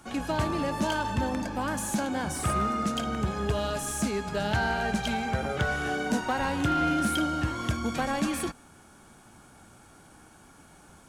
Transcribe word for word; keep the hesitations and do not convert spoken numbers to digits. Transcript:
Que vai me levar não passa na sua cidade. O paraíso, o paraíso